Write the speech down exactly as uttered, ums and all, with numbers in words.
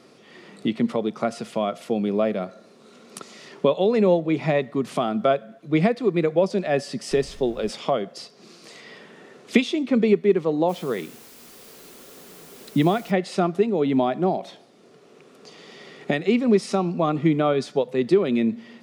You can probably classify it for me later. Well, all in all, we had good fun, but we had to admit it wasn't as successful as hoped. Fishing can be a bit of a lottery. You might catch something or you might not. And even with someone who knows what they're doing, and